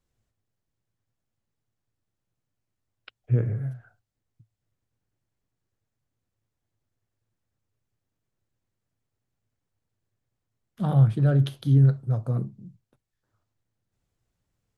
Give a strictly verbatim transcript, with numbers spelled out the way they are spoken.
へえ。ああ、左利きなんか、